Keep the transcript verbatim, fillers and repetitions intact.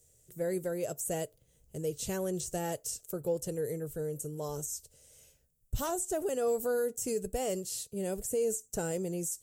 very, very upset, and they challenged that for goaltender interference and lost. Pasta went over to the bench, you know, because he has time and he's